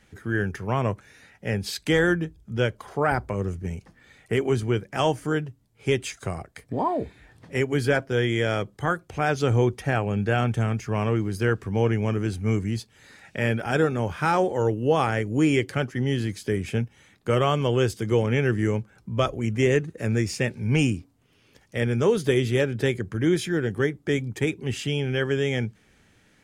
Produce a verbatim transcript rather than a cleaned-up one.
career in Toronto, and scared the crap out of me. It was with Alfred Hitchcock. Wow. It was at the uh, Park Plaza Hotel in downtown Toronto. He was there promoting one of his movies. And I don't know how or why we, a country music station, got on the list to go and interview him, but we did, and they sent me. And in those days, you had to take a producer and a great big tape machine and everything, and